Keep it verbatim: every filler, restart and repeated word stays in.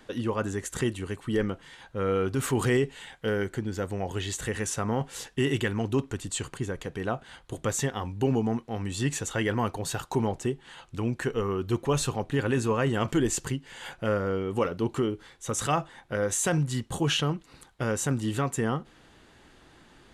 Il y aura des extraits du Requiem euh, de Fauré euh, que nous avons enregistré récemment et également d'autres petites surprises a cappella pour passer un bon moment en musique. Ça sera également un concert commenté, donc euh, de quoi se remplir les oreilles et un peu l'esprit. Euh, voilà, donc euh, ça sera euh, samedi prochain, euh, samedi vingt et un.